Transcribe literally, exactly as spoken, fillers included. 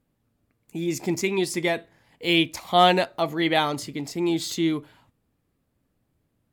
He continues to get a ton of rebounds. He continues to